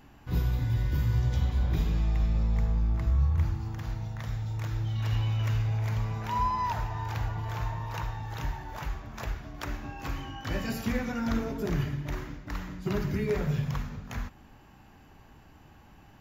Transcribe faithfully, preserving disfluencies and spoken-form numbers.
Jag skrev den här låten som ett brev